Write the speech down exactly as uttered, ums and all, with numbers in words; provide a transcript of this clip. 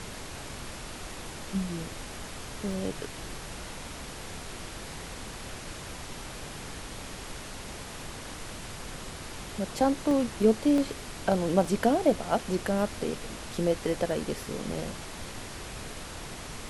うん。えーと、まあ、ちゃんと予定し、あの、まあ、時間あれば、時間あって決めてたらいいですよね。